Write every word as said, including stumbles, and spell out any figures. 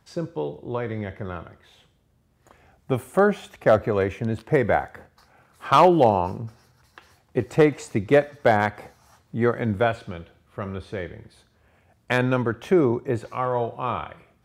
Simple lighting economics. The first calculation is payback. How long it takes to get back your investment from the savings. And number two is R O I.